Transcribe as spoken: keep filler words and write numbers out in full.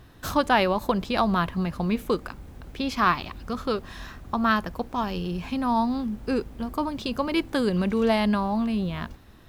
เข้าใจว่าคนที่เอามาทำไมเขาไม่ฝึกอ่ะพี่ชายอ่ะก็คือเอามาแต่ก็ปล่อยให้น้องอึแล้วก็บางทีก็ไม่ได้ตื่นมาดูแลน้องอะไรอย่างเงี้ย